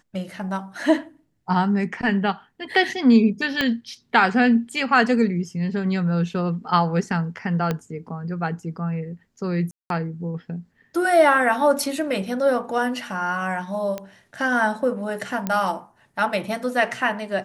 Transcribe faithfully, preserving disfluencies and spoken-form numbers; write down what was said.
没看到。啊，没看到。那但是你就是打算计划这个旅行的时候，你有没有说啊，我想看到极光，就把极光也作为计划的一部分？对呀，然后其实每天都要观察，然后看看会不会看到，然后每天都在看那个